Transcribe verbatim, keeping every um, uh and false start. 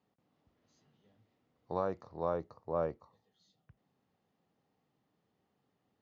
лайк лайк лайк